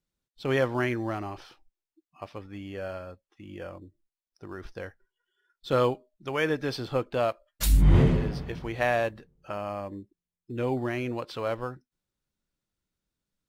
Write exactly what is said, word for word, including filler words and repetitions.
So we have rain runoff off of the uh, the um, the roof there. So the way that this is hooked up is if we had um, no rain whatsoever,